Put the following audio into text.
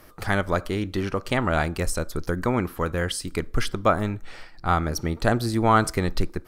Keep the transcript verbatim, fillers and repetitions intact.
kind of like a digital camera. I guess that's what they're going for there. So you could push the button um, as many times as you want. It's going to take the